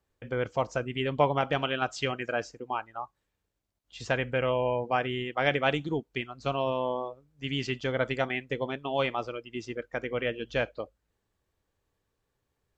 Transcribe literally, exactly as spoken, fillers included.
per forza divide, un po' come abbiamo le nazioni tra esseri umani, no? Ci sarebbero vari, magari vari gruppi, non sono divisi geograficamente come noi, ma sono divisi per categoria di oggetto.